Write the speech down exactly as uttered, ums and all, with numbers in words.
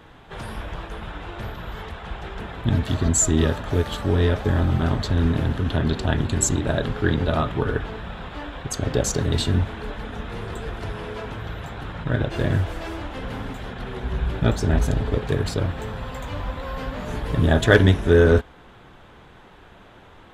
And you can see I've clicked way up there on the mountain, and from time to time you can see that green dot where it's my destination. Right up there. Oops, an accidental click there, so. And yeah, I tried to make the